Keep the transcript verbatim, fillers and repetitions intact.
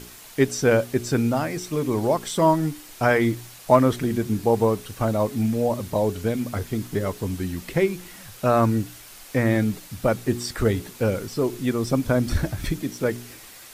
It's a, it's a nice little rock song. I honestly didn't bother to find out more about them. I think they are from the U K. Um, and but it's great. Uh, so, you know, sometimes I think it's like,